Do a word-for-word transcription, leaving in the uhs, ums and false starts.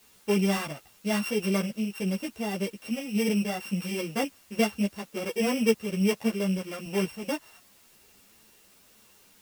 Boýary, ýaşaýjylaryň ilkinesi täze iki ming ýigirme beşinji ýyldan zähmet haklary on beterim ýetirlendirilen bolsa-da